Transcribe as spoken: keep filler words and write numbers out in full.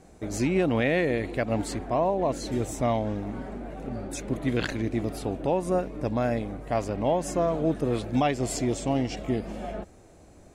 Não é? Câmara Municipal, a Associação Desportiva e Recreativa de Soutosa, também Casa Nossa, outras demais associações que